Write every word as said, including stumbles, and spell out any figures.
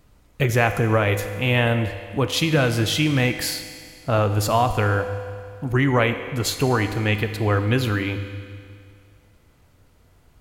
Exactly right. And what she does is she makes uh, this author rewrite the story to make it to where Misery